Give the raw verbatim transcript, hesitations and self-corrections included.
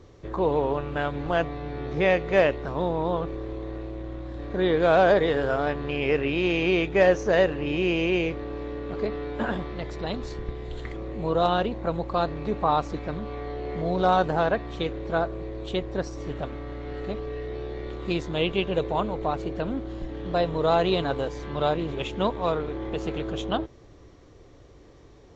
కోణమధ్యగతం రిగసరి. Okay, next lines. Murari ప్రముఖాద్యుపాసితం మూలాధార క్షేత్ర క్షేత్రస్థితం. Okay, he is meditated upon, upasitam by Murari and others. Murari is Vishnu or basically Krishna.